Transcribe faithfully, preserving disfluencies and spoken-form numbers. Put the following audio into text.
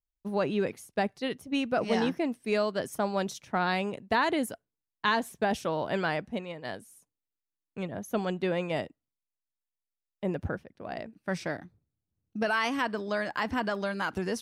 what you expected it to be. But yeah. when you can feel that someone's trying, that is as special, in my opinion, as, you know, someone doing it in the perfect way. For sure. But I had to learn, I've had to learn that through this